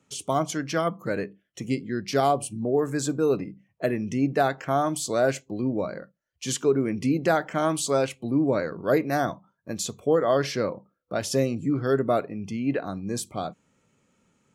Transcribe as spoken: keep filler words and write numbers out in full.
sponsored job credit to get your jobs more visibility at Indeed.com slash Blue Wire. Just go to Indeed.com slash Blue Wire right now and support our show by saying you heard about Indeed on this pod.